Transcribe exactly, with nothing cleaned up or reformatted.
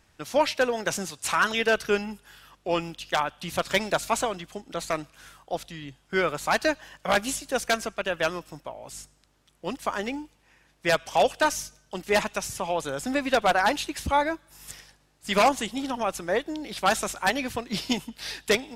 eine Vorstellung, da sind so Zahnräder drin und ja, die verdrängen das Wasser und die pumpen das dann auf die höhere Seite. Aber wie sieht das Ganze bei der Wärmepumpe aus? Und vor allen Dingen, wer braucht das und wer hat das zu Hause? Da sind wir wieder bei der Einstiegsfrage. Sie brauchen sich nicht nochmal zu melden. Ich weiß, dass einige von Ihnen denken,